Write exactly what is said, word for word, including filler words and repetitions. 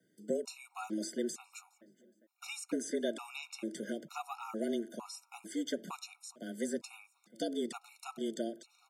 brought to you by Muslim Central. Please consider donating to help cover our running costs and future projects by visiting w w w dot